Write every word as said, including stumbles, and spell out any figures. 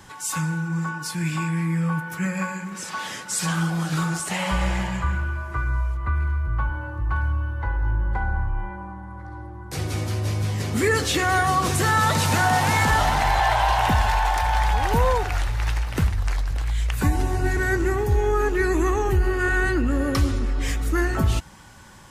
Someone to hear your prayers, someone who's there. Virtual touch fire. Feeling I know when you're all alone. Fresh.